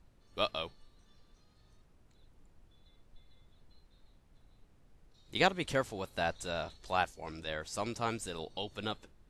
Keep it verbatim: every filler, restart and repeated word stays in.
Uh-oh. You gotta be careful with that uh, platform there. Sometimes it'll open up